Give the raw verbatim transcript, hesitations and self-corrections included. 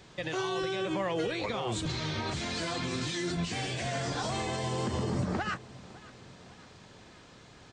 Get it all together for a week off. W K L O